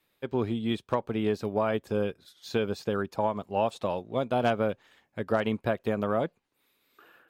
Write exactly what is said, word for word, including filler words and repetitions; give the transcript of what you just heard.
people who use property as a way to service their retirement lifestyle, won't that have a, a great impact down the road?